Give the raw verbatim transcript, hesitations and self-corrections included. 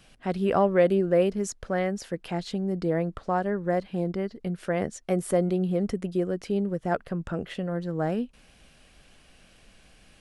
Had he already laid his plans for catching the daring plotter red-handed in France and sending him to the guillotine without compunction or delay?